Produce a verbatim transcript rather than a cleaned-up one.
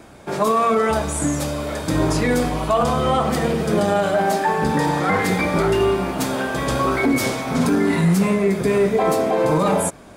For us to fall in love. Hey babe, what's